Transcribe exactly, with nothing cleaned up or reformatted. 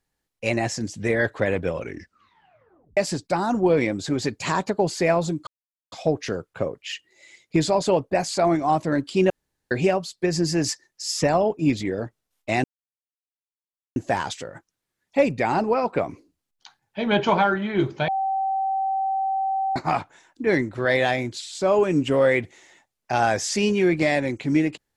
in essence, their credibility. Yes, it's Don Williams, who is a tactical sales and culture coach. He's also a best-selling author and keynote speaker. He helps businesses sell easier and faster. Hey, Don, welcome. Hey, Mitchell, how are you? Thank you. I'm doing great. I so enjoyed uh, seeing you again and communicating